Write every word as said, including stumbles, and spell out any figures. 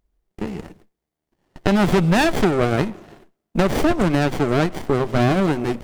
dead. And there's a natural life. Now, some are natural lights for a while, and they